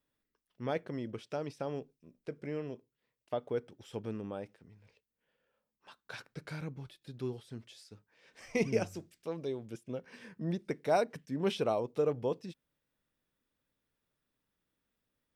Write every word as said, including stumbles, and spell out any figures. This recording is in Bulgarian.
Майка ми и баща ми само, те примерно това, което, особено майка ми, нали. Ма как така работите до осем часа? И аз опитвам да й обясна. Ми така, като имаш работа, работиш.